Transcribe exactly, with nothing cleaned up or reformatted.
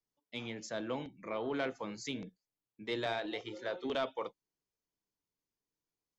en el Salón Raúl Alfonsín de la Legislatura porteña.